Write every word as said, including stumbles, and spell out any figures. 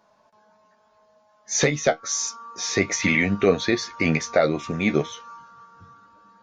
Sesaks se exilió entonces en Estados Unidos.